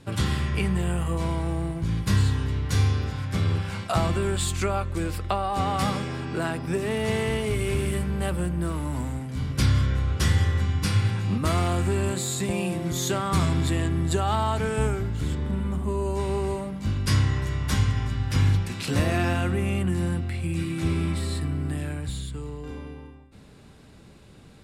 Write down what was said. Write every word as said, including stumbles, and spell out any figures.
in their homes. Others struck with awe like they had never known. Mothers sing sons and daughters come home, declaring a peace